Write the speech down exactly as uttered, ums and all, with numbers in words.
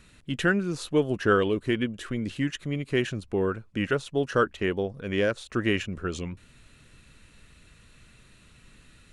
You turn to the swivel chair located between the huge communications board, the adjustable chart table, and the astrogation prism.